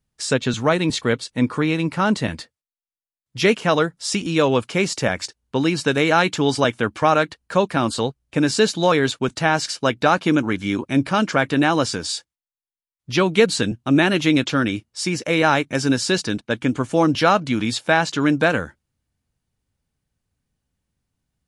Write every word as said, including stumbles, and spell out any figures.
such as writing scripts and creating content. Jake Heller, C E O of Casetext, believes that A I tools like their product, CoCounsel, can assist lawyers with tasks like document review and contract analysis. Joe Gibson, a managing attorney, sees A I as an assistant that can perform job duties faster and better.